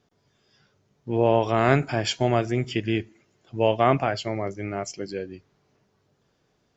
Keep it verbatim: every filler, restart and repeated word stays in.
واقعاً پشمام از این کلیپ، واقعاً پشمام از این نسل جدید